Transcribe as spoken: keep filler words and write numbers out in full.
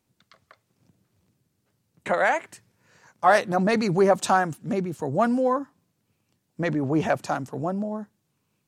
Correct? All right, now maybe we have time maybe for one more. Maybe we have time for one more.